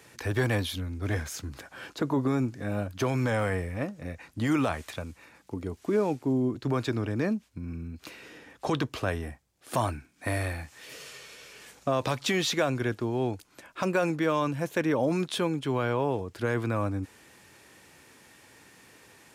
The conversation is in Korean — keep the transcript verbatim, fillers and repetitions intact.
대변해주는 노래였습니다. 첫 곡은 어, 존 메어의 예, New Light라는 곡이었고요. 그 두 번째 노래는 음, 콜드플레이의 Fun. 예. 어, 박지윤 씨가 안 그래도 한강변 햇살이 엄청 좋아요. 드라이브 나와는